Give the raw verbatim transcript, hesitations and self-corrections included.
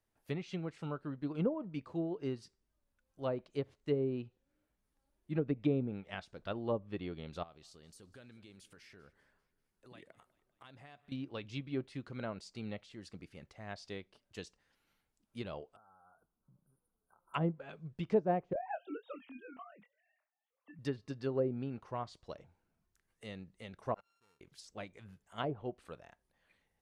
Finishing Witch from Mercury would be cool. You know what would be cool is, like, if they, you know, the gaming aspect. I love video games, obviously, and so Gundam games for sure. Like, yeah. I'm happy. Like, G B O two coming out on Steam next year is going to be fantastic. Just, you know, uh, I because actually, does the delay mean crossplay and and cross saves? Like, I hope for that.